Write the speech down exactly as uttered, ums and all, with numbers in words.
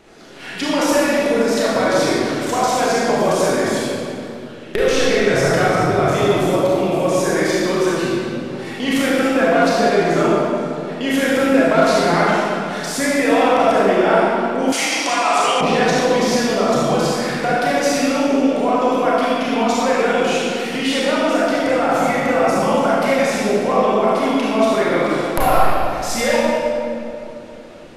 De uma série de coisas que apareceram. Faço um exemplo a Vossa Excelência. Eu cheguei nessa casa pela vida, eu voto como Vossa Excelência e todos aqui. Enfrentando debate de televisão, enfrentando debate de rádio, sem ter hora para terminar, o palavrão já estão vencendo nas ruas, daqueles que não concordam com aquilo que nós pregamos. E chegamos aqui pela via e pelas mãos daqueles que concordam com aquilo que nós pregamos. Ora, se eu